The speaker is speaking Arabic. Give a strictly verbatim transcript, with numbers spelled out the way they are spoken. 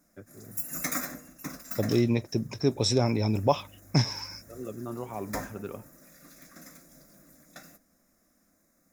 طب ايه، نكتب نكتب قصيدة عن عن البحر؟ يلا بينا نروح على البحر دلوقتي.